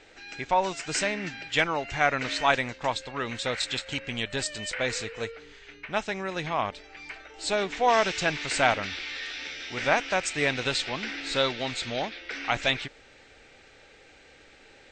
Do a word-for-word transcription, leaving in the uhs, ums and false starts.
He follows the same general pattern of sliding across the room, so it's just keeping your distance, basically. Nothing really hard. So, four out of ten for Saturn. With that, that's the end of this one. So, once more, I thank you.